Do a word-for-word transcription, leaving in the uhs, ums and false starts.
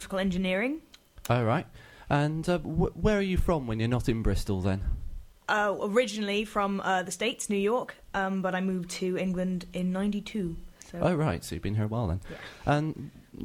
electrical engineering. Oh, right. And uh, wh- where are you from when you're not in Bristol, then? Uh, originally from uh, the States, New York, um, but I moved to England in ninety-two. So. Oh, right, so you've been here a while then. Yeah. And